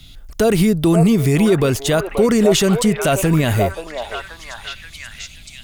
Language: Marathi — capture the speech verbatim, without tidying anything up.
तर ही दोन्ही व्हेरिएबल्सच्या कोरिलेशनची चाचणी आहे.